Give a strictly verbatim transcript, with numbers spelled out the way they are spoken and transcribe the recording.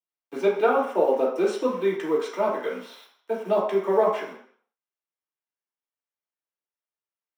Is it doubtful that this would lead to extravagance, if not to corruption?